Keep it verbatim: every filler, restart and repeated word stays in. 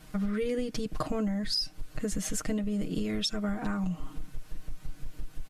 really deep corners, because this is going to be the ears of our owl.